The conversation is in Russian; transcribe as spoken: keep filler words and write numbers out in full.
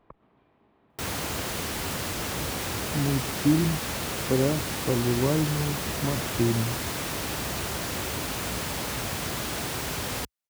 Мультфильм про поливальную машину.